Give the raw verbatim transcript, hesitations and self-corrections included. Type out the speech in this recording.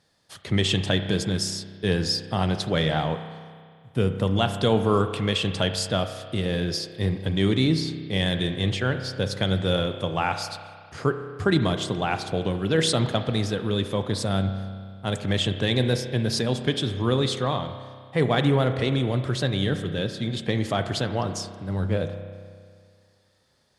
commission type business is on its way out. The, the leftover commission type stuff is in annuities and in insurance. That's kind of the, the last, pr pretty much the last holdover. There's some companies that really focus on, on a commission thing, and this, and the sales pitch is really strong. Hey, why do you want to pay me one percent a year for this? You can just pay me five percent once, and then we're good.